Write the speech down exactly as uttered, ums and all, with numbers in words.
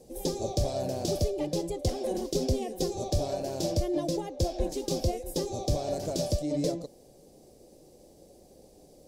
Hapana. Hapana. Hapana. Kana fikiri yako